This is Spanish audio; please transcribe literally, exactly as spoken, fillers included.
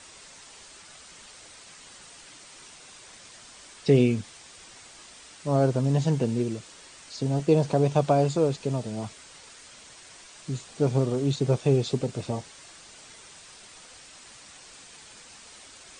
Sí, no, a ver, también es entendible. Si no tienes cabeza para eso, es que no te da. Y se te hace, hor- y se te hace súper pesado.